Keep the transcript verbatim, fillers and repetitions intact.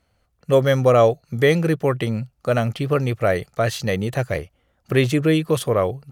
नबेम्बराव bank रिपर्टिं गोनांथिफोरनिफ्राय बासिनायनि थाखाय ब्रैजिब्रै गसराव